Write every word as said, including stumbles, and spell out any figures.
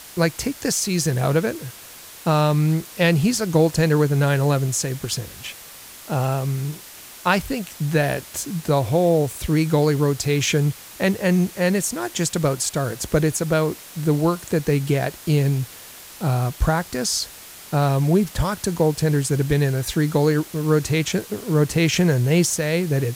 like, take this season out of it. Um, and he's a goaltender with a nine eleven save percentage. Um, I think that the whole three goalie rotation, and, and, and it's not just about starts, but it's about the work that they get in uh, practice. Um, we've talked to goaltenders that have been in a three goalie rotation, rotation, and they say that it's